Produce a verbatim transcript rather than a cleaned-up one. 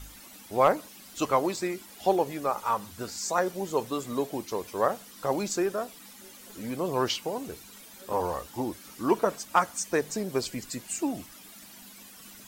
Right? So can we say, all of you now are disciples of this local church, right? Can we say that? You're not responding. All right, good. Look at Acts thirteen, verse fifty-two.